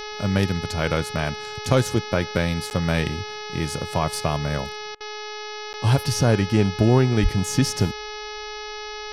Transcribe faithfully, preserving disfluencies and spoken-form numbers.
a meat and potatoes man. Toast with baked beans for me is a five-star meal. I have to say it again, boringly consistent.